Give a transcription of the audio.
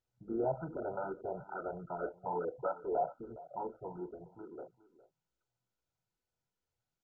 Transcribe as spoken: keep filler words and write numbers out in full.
The African-American avant-garde poet Raphael also moved in Hitler.